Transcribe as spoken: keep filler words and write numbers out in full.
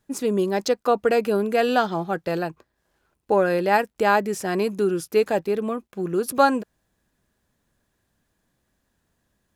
स्विमिंगाचे कपडे घेवन गेल्लों हांव हॉटेलांत, पळयल्यार त्या दिसांनी दुरुस्तेखातीर म्हूण पूलूच बंद!